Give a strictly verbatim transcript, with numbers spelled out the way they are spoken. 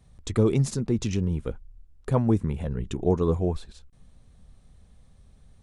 To go instantly to Geneva. Come with me, Henry, to order the horses."